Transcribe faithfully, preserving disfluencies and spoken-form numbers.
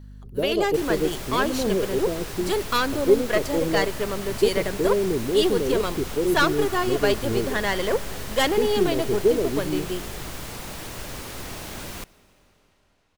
వేలాది మంది ఆయుష్ నిపుణులు జన్ ఆందోళన్ ప్రచార కార్యక్రమంలో చేరడంతో ఈ ఉద్యమం సాంప్రదాయ వైద్య విధానాలలో గణనీయమైన గుర్తింపు పొందింది.